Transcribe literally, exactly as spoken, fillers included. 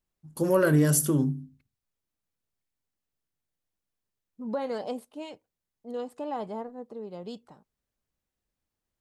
¿Cómo lo harías tú? Bueno, es que no es que la vayas a retribuir ahorita.